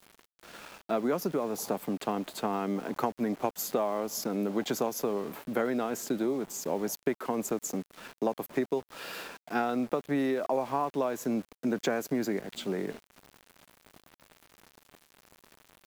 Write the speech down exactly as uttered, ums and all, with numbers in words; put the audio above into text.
Uh, we also do other stuff from time to time, accompanying pop stars, and which is also very nice to do. It's always big concerts and a lot of people. And but we, our heart lies in, in the jazz music, actually.